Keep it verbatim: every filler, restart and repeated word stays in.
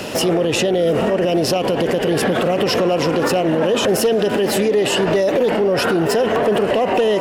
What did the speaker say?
Mureșene organizată de către Inspectoratul Școlar Județean Mureș, în semn de prețuire și de recunoștință pentru toate